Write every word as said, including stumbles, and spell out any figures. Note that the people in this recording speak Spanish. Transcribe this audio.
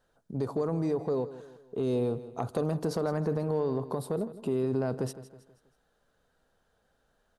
de jugar un videojuego. Eh, actualmente solamente tengo dos consolas, que es la P C